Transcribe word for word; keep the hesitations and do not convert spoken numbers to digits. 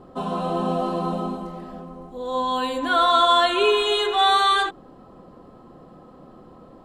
Ой, на